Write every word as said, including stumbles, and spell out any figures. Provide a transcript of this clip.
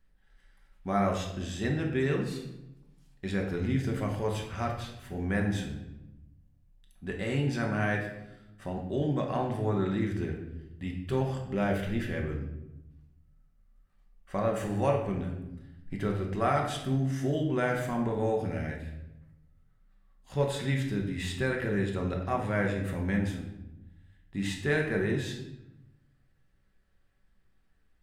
Maar als zinnebeeld is het de liefde van Gods hart voor mensen. De eenzaamheid van onbeantwoorde liefde die toch blijft liefhebben. Van een verworpene die tot het laatst toe vol blijft van bewogenheid. Gods liefde die sterker is dan de afwijzing van mensen. Die sterker is